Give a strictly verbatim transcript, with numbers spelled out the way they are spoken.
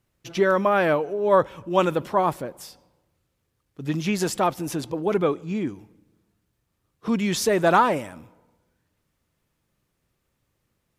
Jeremiah or one of the prophets. But then Jesus stops and says, but what about you? Who do you say that I am?